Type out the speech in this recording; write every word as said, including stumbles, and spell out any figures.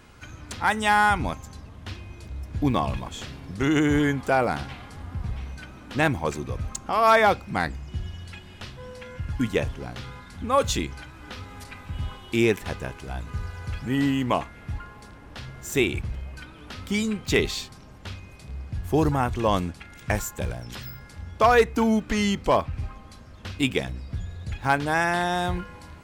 Anyámat! Unalmas. Bűntelen. Nem hazudok. Halljak meg! Ügyetlen. Nocsi! Érthetetlen. Níma. Szép. Kincses. Formátlan, esztelen. Tajtúpípa. Igen. Hát nem.